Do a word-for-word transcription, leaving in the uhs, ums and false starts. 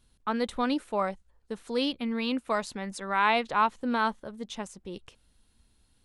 On the twenty-fourth, the fleet and reinforcements arrived off the mouth of the Chesapeake.